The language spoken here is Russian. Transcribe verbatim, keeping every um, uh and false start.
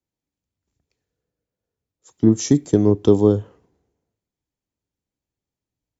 включи кино тв